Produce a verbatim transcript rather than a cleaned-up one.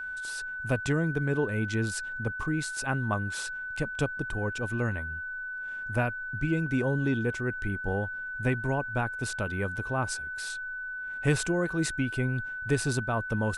that during the Middle Ages the priests and monks kept up the torch of learning, that, being the only literate people, they brought back the study of the classics. Historically speaking, this is about the most